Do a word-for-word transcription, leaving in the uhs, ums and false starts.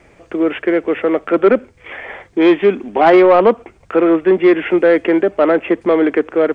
көрүш керек, ошону кыдырып өзү байып алып, кыргыздын жери ушундай экен деп, анан чет мамлекетке барып